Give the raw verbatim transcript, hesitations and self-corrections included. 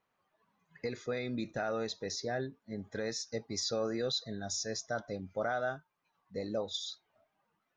Él fue invitado especial en tres episodios en la sexta temporada de Lost.